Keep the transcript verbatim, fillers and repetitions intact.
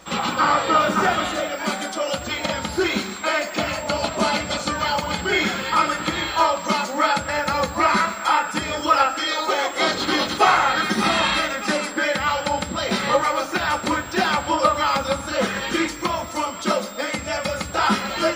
I'm the devastated mind controller D M C, and can't nobody mess around with me. I'm a king of rock, rap, and a rock. I deal what I feel and it's real fine. This is all good and just been I won't play. Around my sound put down for the rhymes I say. These flow from jokes, they never stop.